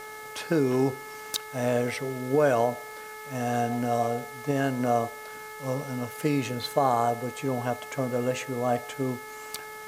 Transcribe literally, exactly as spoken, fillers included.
too as well. And uh, then uh, in Ephesians five, but you don't have to turn there unless you like to.